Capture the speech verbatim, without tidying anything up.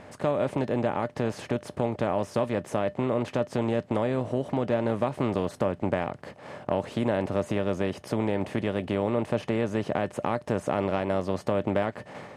Moskau öffnet in der Arktis Stützpunkte aus Sowjetzeiten und stationiert neue hochmoderne Waffen, so Stoltenberg. Auch China interessiere sich zunehmend für die Region und verstehe sich als Arktis-Anrainer, so Stoltenberg.